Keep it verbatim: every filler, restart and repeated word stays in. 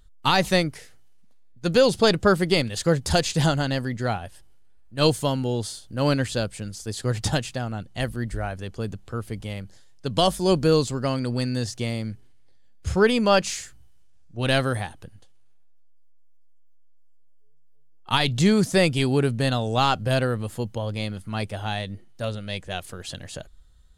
I think the Bills played a perfect game. They scored a touchdown on every drive. No fumbles, no interceptions. They scored a touchdown on every drive. They played the perfect game. The Buffalo Bills were going to win this game pretty much whatever happened. I do think it would have been a lot better of a football game if Micah Hyde doesn't make that first interception.